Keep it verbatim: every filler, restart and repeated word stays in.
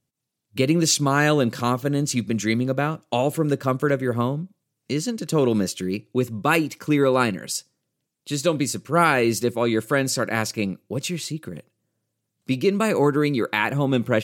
Getting the smile and confidence you've been dreaming about, all from the comfort of your home, isn't a total mystery with Byte clear aligners. Just don't be surprised if all your friends start asking, "What's your secret?" Begin by ordering your at-home impression